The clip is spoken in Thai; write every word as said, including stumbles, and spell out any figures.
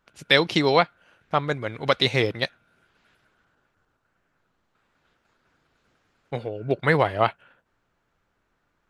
สเตลคิววะทำเป็นเหมือนอุบัติเหตุเงี้ยโอ้โหบุกไม่ไหววะ